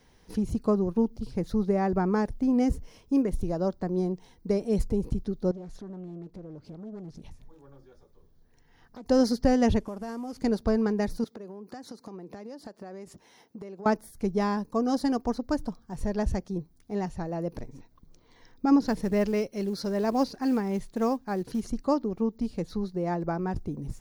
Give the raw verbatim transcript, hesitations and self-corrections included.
físico Durruti, Jesús de Alba Martínez, investigador también de este Instituto de Astronomía y Meteorología. Muy buenos días. Muy buenos días a todos. A todos ustedes les recordamos que nos pueden mandar sus preguntas, sus comentarios a través del WhatsApp que ya conocen o, por supuesto, hacerlas aquí en la sala de prensa. Vamos a cederle el uso de la voz al maestro, al físico Durruti Jesús de Alba Martínez.